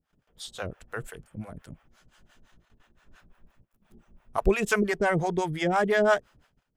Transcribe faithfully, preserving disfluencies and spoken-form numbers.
Certo, perfeito. Vamos lá, então. A Polícia Militar Rodoviária